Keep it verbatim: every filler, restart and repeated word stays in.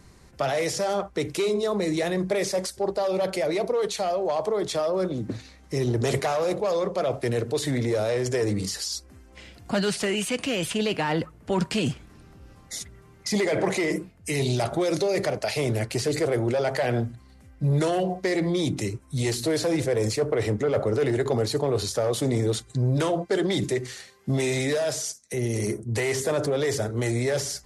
para esa pequeña o mediana empresa exportadora que había aprovechado o ha aprovechado el, el mercado de Ecuador para obtener posibilidades de divisas. Cuando usted dice que es ilegal, ¿por qué? Es ilegal porque el acuerdo de Cartagena, que es el que regula la C A N, no permite, y esto es a diferencia, por ejemplo, del acuerdo de libre comercio con los Estados Unidos, no permite medidas eh, de esta naturaleza, medidas